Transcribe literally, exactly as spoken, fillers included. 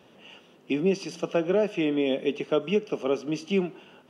И вместе с фотографиями этих объектов разместим